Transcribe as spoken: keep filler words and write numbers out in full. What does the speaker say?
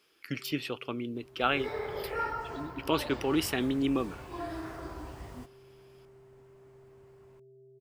cultive sur trois mille mètres carrés. Je pense que pour lui, c'est un minimum.